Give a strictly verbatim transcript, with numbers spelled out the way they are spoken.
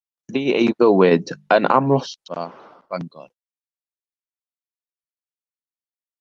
Tri ei fywyd yn amlosgfa Bangor.